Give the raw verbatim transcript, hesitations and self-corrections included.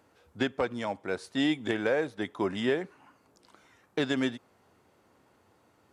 des paniers en plastique, des laisses, des colliers et des médicaments.